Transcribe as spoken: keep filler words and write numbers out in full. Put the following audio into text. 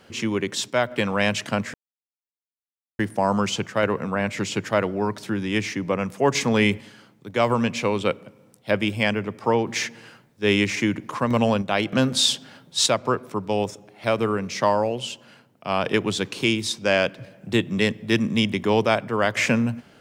You would expect in ranch country farmers to try to, and ranchers to try to work through the issue. But unfortunately, the government chose a heavy-handed approach. They issued criminal indictments separate for both Heather and Charles. Uh, it was a case that didn't, didn't need to go that direction.